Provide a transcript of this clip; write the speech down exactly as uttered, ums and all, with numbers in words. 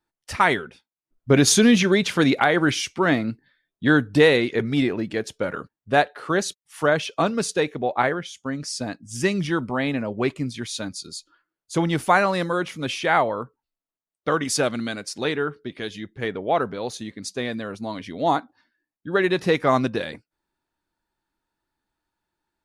tired. But as soon as you reach for the Irish Spring, your day immediately gets better. That crisp, fresh, unmistakable Irish Spring scent zings your brain and awakens your senses. So when you finally emerge from the shower, thirty-seven minutes later, because you pay the water bill so you can stay in there as long as you want, you're ready to take on the day.